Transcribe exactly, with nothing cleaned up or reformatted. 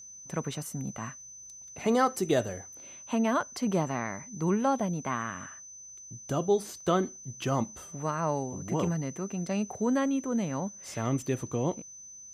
들어보셨습니다. Hang out together. Hang out together. 놀러 다니다. Double stunt jump. 와우, 듣기만 해도 굉장히 고난이도네요. Sounds difficult.